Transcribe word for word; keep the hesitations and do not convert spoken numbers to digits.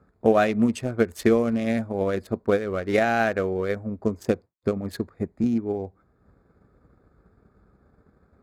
¿O hay muchas versiones, o eso puede variar, o es un concepto muy subjetivo?